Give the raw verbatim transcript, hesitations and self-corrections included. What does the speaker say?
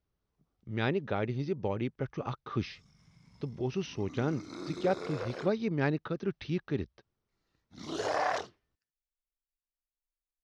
میانہِ گاڑِ ہٕنٛزِ باڈی پیٹھ چُھ اکھ خٕش تہٕ بہٕ اوسُس سونچان زِ کیٛاہ تُہۍ ہیٚکوا یہِ میانہِ خٲطرٕ ٹھیک کٔرتھ۔